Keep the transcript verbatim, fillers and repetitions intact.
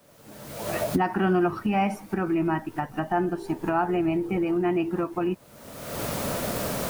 La cronología es problemática, tratándose probablemente de una necrópolis.